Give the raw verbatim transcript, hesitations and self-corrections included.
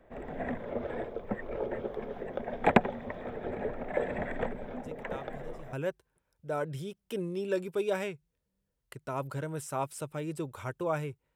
हालत ॾाढी किनी लॻी पई आहे। किताबघर में साफ़-सफ़ाईअ जो घाटो आहे।